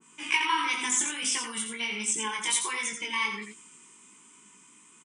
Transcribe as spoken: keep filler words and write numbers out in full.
Карман, блядь, насру, и все, будешь, блядь, блядь, смело. Это школе запинает, блядь.